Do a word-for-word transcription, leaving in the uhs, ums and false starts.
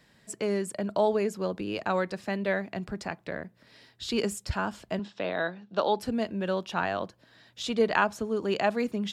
is and always will be our defender and protector. She is tough and fair, the ultimate middle child. She did absolutely everything